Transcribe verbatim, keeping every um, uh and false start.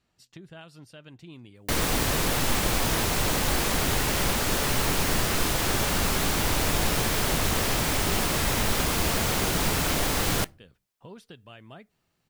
It's two thousand seventeen, the award. Hosted by Mike